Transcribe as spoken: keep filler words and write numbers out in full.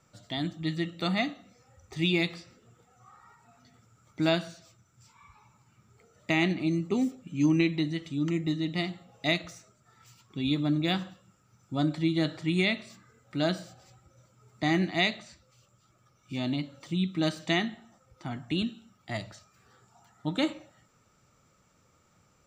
Tenth digit तो है three x plus ten into unit digit, unit digit है x, तो ये बन गया वन थ्री जा three x plus ten x यानी three plus ten thirteen x. Okay.